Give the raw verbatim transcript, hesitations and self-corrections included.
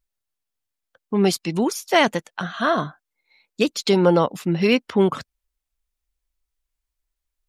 wo wir uns bewusst werden, aha, jetzt stehen wir noch auf dem Höhepunkt